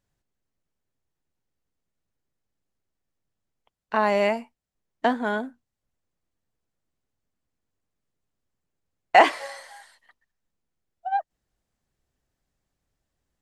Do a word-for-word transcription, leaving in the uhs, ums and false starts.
Ah, é? Aham.